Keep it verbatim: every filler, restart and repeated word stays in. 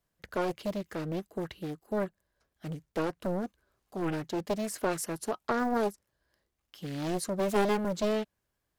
काळखे रिकामे कोठये कूड आनी तातूंत कोणाचे तरी स्वासाचो आवाज. केंस उबे जाले म्हजे.